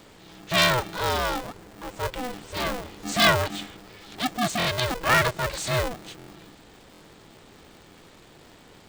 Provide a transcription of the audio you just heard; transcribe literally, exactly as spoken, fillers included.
Hell, oh, a fucking sandwich. It was a new part of fucking sandwich.